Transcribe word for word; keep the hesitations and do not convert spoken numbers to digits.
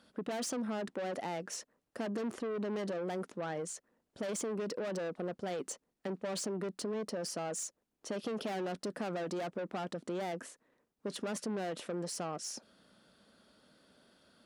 Prepare some hard-boiled eggs. Cut them through the middle lengthwise. Place in good order upon a plate, and pour some good tomato sauce, taking care not to cover the upper part of the eggs, which must emerge from the sauce.